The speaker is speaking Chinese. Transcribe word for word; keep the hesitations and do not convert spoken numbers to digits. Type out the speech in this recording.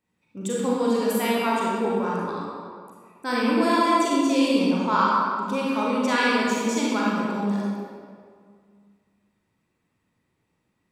你就通过这个筛花就过关了嘛。那你如果要再进阶一点的话，你可以考虑加一个权限管理的功能。